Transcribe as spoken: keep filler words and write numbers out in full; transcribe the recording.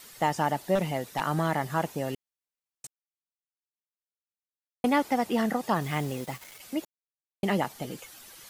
Tää saada pörheyttä Amaran hartioille. Ne näyttävät ihan rotan hänniltä. Mitä ajattelit?